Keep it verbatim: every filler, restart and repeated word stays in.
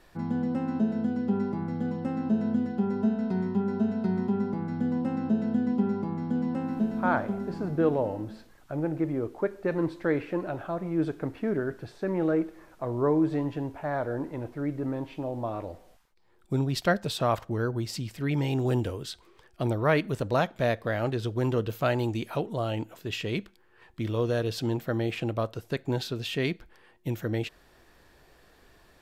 Hi, this is Bill Ohms. I'm going to give you a quick demonstration on how to use a computer to simulate a rose engine pattern in a three-dimensional model. When we start the software, we see three main windows. On the right, with a black background, is a window defining the outline of the shape. Below that is some information about the thickness of the shape, information